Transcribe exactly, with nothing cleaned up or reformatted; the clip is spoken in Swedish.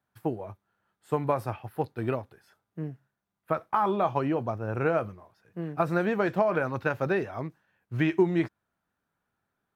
få som bara så här, har fått det gratis. Mm. För att alla har jobbat röven av sig. Mm. Alltså när vi var i Italien och träffade Dejan, vi umgick